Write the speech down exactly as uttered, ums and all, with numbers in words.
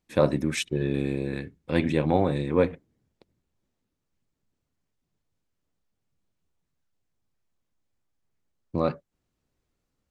faire des douches euh, régulièrement et ouais. Ouais.